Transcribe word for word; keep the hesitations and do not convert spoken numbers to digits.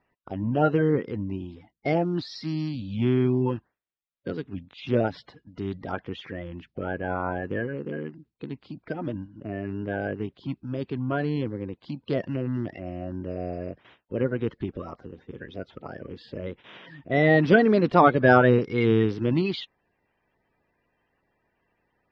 another in the M C U. Feels like we just did Doctor Strange, but uh, they're they're gonna keep coming, and uh, they keep making money, and we're gonna keep getting them, and uh, whatever gets people out to the theaters. That's what I always say. And joining me to talk about it is Manish.